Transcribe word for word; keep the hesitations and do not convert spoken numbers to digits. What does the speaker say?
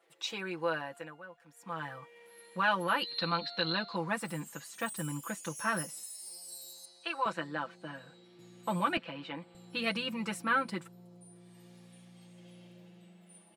cheery words and a welcome smile, well liked amongst the local residents of Streatham and Crystal Palace. He was a love, though. On one occasion, he had even dismounted